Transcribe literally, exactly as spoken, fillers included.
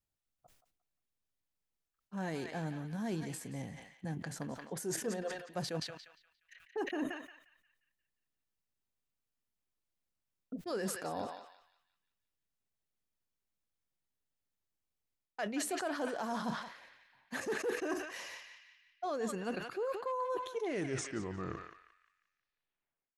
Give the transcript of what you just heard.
はい、あの、ないですね。なんかその、おすすめの場所。そうですか？あ、リストからはず、ああ、そうですね。なんか空港は綺麗ですけどね。